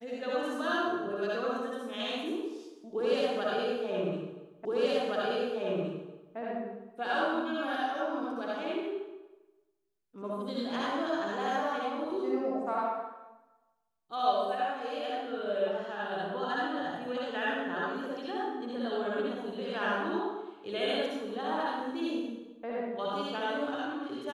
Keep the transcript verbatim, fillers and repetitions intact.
هيتجوزوا بقى ويبقى جواز رسمي عادي، وهي تبقى ايه حامل، وهي تبقى ايه حامل. فاول ما اول ما تبقى حامل المفروض ان اهلها اهلها بقى هيموتوا. صح. اه فراح ايه قال هو قال لا، في واحد عامل تعويذه كده انت لو رميتها في البئر عندهم العيله كلها هتنتهي، وهتيجي عليهم قبل